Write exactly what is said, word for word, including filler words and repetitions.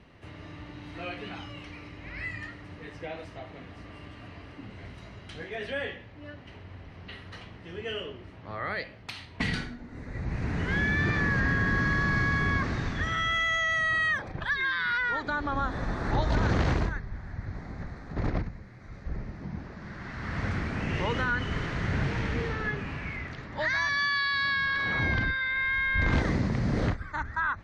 No, it cannot. It's got to stop when it's stopped. Are you guys ready? Yep. Here we go. All right. Hold on, Mama. Hold on. Hold on. Hold on. Hold on.